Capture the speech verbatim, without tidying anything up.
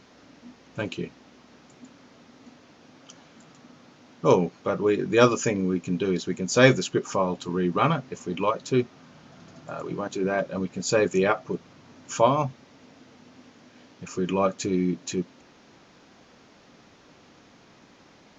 Thank you. Oh, but we, the other thing we can do is we can save the script file to rerun it if we'd like to. Uh, we won't do that, and we can save the output file if we'd like to to